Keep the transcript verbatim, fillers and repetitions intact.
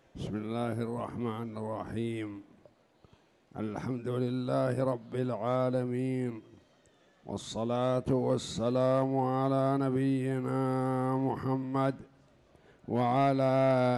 بسم الله الرحمن الرحيم. الحمد لله رب العالمين، والصلاة والسلام على نبينا محمد وعلى